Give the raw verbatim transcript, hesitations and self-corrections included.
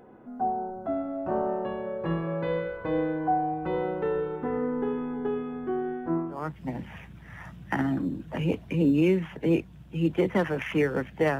Darkness, and he he used he he did have a fear of death.